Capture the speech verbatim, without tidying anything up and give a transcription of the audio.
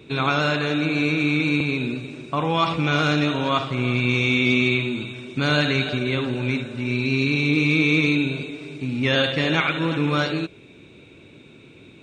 العالمين الرحمن الرحيم مالك يوم الدين إياك نعبد وإياك